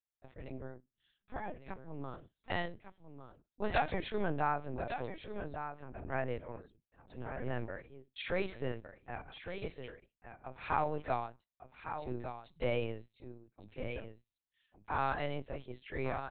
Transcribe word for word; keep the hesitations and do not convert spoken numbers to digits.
Edinburgh for a couple of months. And couple of months. When Doctor Truman dies in that Doctor Truman dies in that Reddit or do not remember, he traces uh, traces of how we got of how we got today is to today is uh, and it's a history of